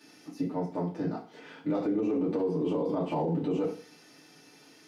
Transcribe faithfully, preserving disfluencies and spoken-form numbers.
Konstantyna. Dlatego, żeby to, że oznaczałoby to, że